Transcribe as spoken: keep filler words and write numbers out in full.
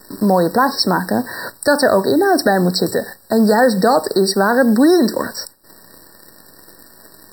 mooie plaatjes maken, dat er ook inhoud bij moet zitten. En juist dat is waar het boeiend wordt.